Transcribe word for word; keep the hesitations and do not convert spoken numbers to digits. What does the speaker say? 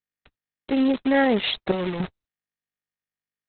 Ты не знаешь, что ли?